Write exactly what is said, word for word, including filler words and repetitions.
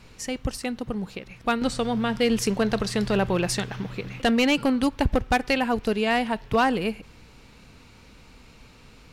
seis por ciento por mujeres, cuando somos más del cincuenta por ciento de la población las mujeres. También hay conductas por parte de las autoridades actuales